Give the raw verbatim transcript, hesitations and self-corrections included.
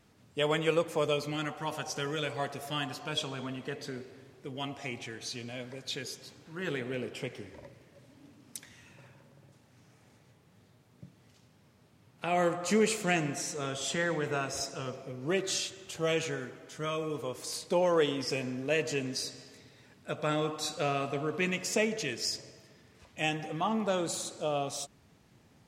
Yeah, when you look for those minor prophets, they're really hard to find, especially when you get to the one-pagers, you know. That's just really, really tricky. Our Jewish friends uh, share with us a, a rich treasure trove of stories and legends about uh, the rabbinic sages. And among those uh,